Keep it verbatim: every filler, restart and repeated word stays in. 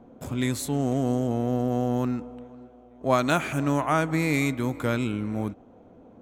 مخلصون ونحن عبيدك المذنبون